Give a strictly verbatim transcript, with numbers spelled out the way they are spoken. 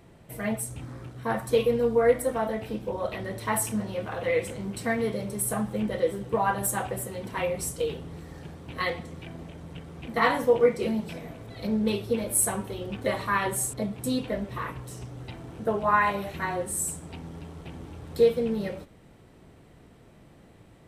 Friends have taken the words of other people and the testimony of others and turned it into something that has brought us up as an entire state. And that is what we're doing here, and making it something that has a deep impact. The Y has given me a